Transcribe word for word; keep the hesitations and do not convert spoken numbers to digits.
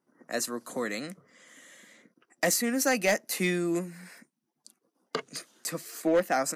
as recording. As soon as I get to to four thousand